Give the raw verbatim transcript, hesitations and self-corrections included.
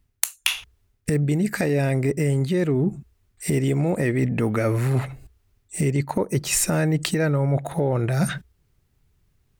Ebbinika yange enjeru erimu ebiddugavu. Eriko ekisaanikira n'omukonda